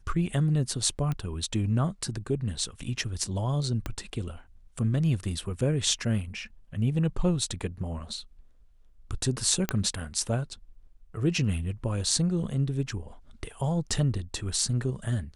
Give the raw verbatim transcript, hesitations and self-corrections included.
preeminence of Sparta was due not to the goodness of each of its laws in particular, for many of these were very strange and even opposed to good morals, but to the circumstance that, originated by a single individual, they all tended to a single end.